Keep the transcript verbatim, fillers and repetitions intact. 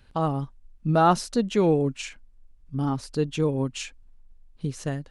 "Ah, Master George, Master George," he said.